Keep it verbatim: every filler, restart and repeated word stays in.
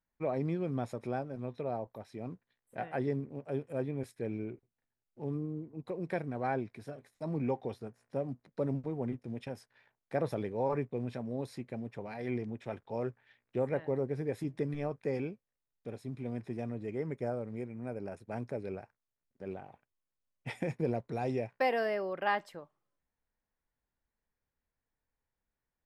No, ahí mismo en Mazatlán, en otra ocasión, a- Sí. hay, en- hay, hay un, este, el- un, un ca- un carnaval que está, que está muy loco, está, está, bueno, muy bonito, muchos carros alegóricos, mucha música, mucho baile, mucho alcohol. Yo Sí. recuerdo que ese día sí tenía hotel, pero simplemente ya no llegué y me quedé a dormir en una de las bancas de la, de la, de la playa. Pero de borracho.